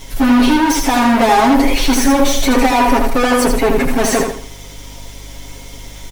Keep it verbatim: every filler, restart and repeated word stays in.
When he was time-bound, he switched to that of philosophy professor